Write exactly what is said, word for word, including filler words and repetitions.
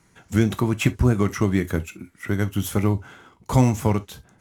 wyjątkowo ciepłego człowieka, człowieka, który stwarzał komfort